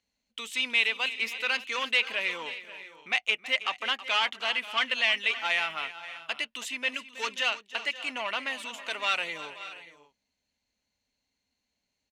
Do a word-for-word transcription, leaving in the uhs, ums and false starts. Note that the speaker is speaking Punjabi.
ਤੁਸੀਂ ਮੇਰੇ ਵੱਲ ਇਸ ਤਰ੍ਹਾਂ ਕਿਉਂ ਦੇਖ ਰਹੇ ਹੋ? ਮੈਂ ਇੱਥੇ ਆਪਣਾ ਕਾਰਟ ਦਾ ਰਿਫੰਡ ਲੈਣ ਲਈ ਆਇਆ ਹਾਂ ਅਤੇ ਤੁਸੀਂ ਮੈਨੂੰ ਕੋਝਾ ਅਤੇ ਘਿਣਾਉਣਾ ਮਹਿਸੂਸ ਕਰਵਾ ਰਹੇ ਹੋ।